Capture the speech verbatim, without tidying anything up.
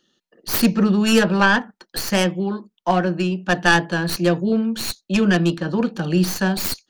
S'hi produïa blat, sègol, ordi, patates, llegums i una mica d'hortalisses,